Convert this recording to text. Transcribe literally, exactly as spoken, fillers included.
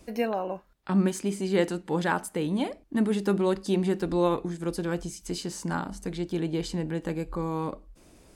dělalo. A myslíš si, že je to pořád stejně? Nebo že to bylo tím, že to bylo už v roce dva tisíce šestnáct, takže ti lidi ještě nebyli tak jako